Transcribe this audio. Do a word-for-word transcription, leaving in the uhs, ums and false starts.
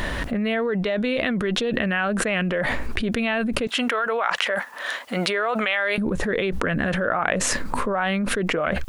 And there were Debbie and Bridget and Alexander, peeping out of the kitchen door to watch her, and dear old Mary with her apron at her eyes, crying for joy.